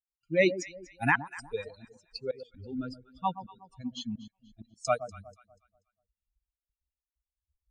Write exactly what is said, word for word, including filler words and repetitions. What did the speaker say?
create an atmosphere and a situation of almost palpable tension and excitement.